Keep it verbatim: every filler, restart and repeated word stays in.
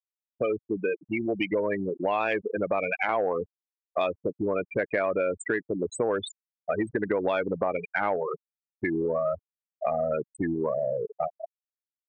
posted that he will be going live in about an hour. Uh, so if you want to check out uh, straight from the source, uh, he's going to go live in about an hour to uh, uh, to uh,